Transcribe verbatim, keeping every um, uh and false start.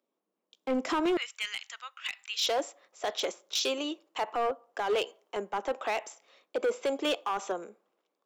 And coming with delectable crab dishes such as chili, pepper, garlic, and butter crabs, it is simply awesome.